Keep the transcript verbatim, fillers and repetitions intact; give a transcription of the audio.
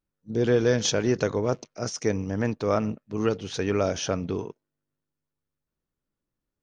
Bere lehen sarietako bat azken mementoan bururatu zaiola esan du.